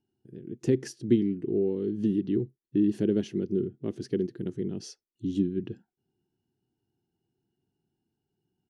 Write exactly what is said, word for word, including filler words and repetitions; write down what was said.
text, bild och video i Fediversumet nu. Varför ska det inte kunna finnas ljud?